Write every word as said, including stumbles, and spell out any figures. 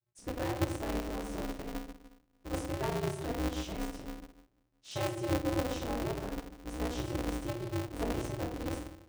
Святая философия воспитание строит счастье. Счастье любого человека в значительной степени зависит от близких.